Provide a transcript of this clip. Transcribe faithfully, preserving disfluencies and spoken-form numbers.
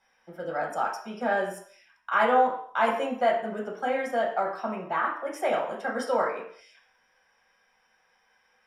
for the Red Sox because I don't. I think that with the players that are coming back, like Sale, like Trevor Story,